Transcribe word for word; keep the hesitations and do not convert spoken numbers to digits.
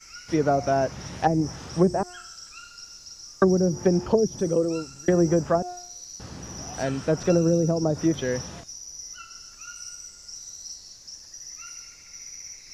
about that. And without, I would have been pushed to go to a really good private, and that's going to really help my future.